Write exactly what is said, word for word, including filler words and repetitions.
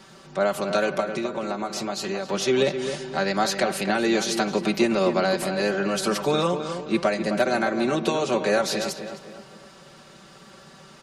para afrontar el partido con la máxima seriedad posible. Además que al final ellos están compitiendo para defender nuestro escudo y para intentar ganar minutos o quedarse...